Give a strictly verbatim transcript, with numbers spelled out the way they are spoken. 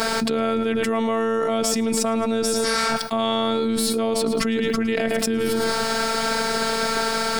uh, the drummer uh, Simon Sandnes, uh, who's also pretty pretty active.